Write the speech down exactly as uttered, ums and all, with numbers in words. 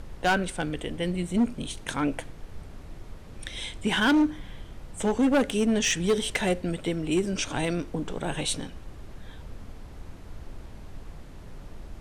gar nicht vermitteln, denn sie sind nicht krank. Sie haben vorübergehende Schwierigkeiten mit dem Lesen, Schreiben und oder Rechnen.